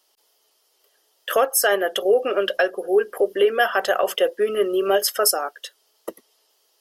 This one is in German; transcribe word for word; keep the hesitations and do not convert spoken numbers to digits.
Trotz seiner Drogen- und Alkoholprobleme hat er auf der Bühne niemals versagt.